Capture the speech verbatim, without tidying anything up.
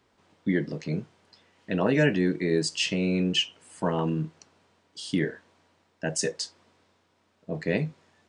weird looking. And all you got to do is change from here. That's it. Okay?